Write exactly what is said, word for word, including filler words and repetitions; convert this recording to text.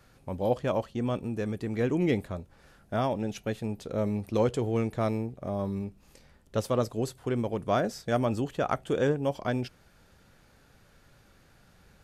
Man braucht ja auch jemanden, der mit dem Geld umgehen kann, ja, und entsprechend ähm, Leute holen kann. Ähm, das war das große Problem bei Rot-Weiß. Ja, man sucht ja aktuell noch einen